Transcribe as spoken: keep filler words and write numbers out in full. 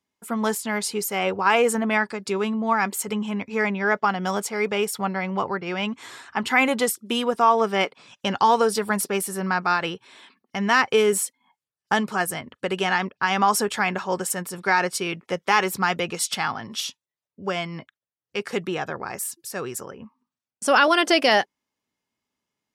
from listeners who say, why isn't America doing more? I'm sitting here in Europe on a military base wondering what we're doing. I'm trying to just be with all of it in all those different spaces in my body. And that is unpleasant. But again, I'm I am also trying to hold a sense of gratitude that that is my biggest challenge when it could be otherwise so easily. So I want to take a